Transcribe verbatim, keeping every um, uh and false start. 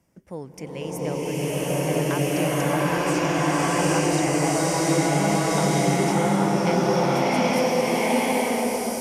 Pull delays the opening and update